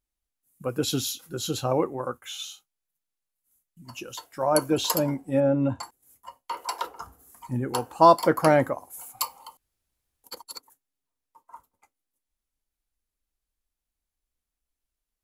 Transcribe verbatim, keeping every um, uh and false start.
but this is this is how it works. You just drive this thing in, and it will pop the crank off.